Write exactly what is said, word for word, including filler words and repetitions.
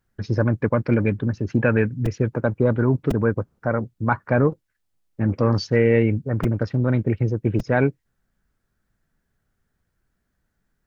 precisamente cuánto es lo que tú necesitas de, de cierta cantidad de producto, te puede costar más caro. Entonces, la implementación de una inteligencia artificial